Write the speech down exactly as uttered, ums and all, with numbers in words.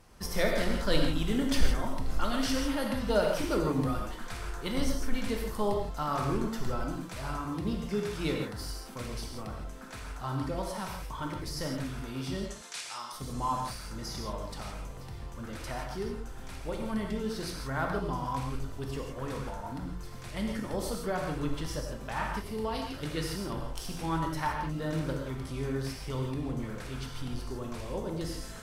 This is Terrakin playing Eden Eternal. I'm going to show you how to do the Kiba room run. It is a pretty difficult uh, room to run. Um, you need good gears for this run. Um, you can also have one hundred percent evasion, uh, so the mobs miss you all the time when they attack you. What you want to do is just grab the mob with, with your oil bomb, and you can also grab the witches at the back if you like, and just, you know, keep on attacking them, let your gears heal you when your H P is going low, and just